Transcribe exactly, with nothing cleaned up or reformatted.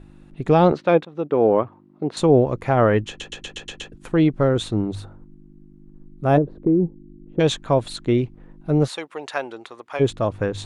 He glanced out of the door and saw a carriage. Three persons. Laevsky, Sheshkovsky, and the superintendent of the post office.